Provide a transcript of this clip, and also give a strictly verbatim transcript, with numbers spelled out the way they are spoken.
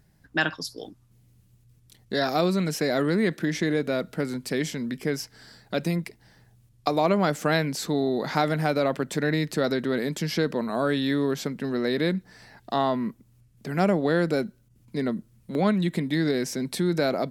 medical school. Yeah, I was going to say, I really appreciated that presentation because I think a lot of my friends who haven't had that opportunity to either do an internship or an R E U or something related, um, they're not aware that, you know, one, you can do this, and two, that a